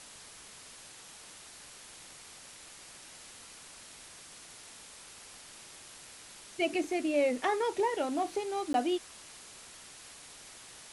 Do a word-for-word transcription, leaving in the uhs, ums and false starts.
Sé qué serie es. Ah, no, claro, no sé, no la vi.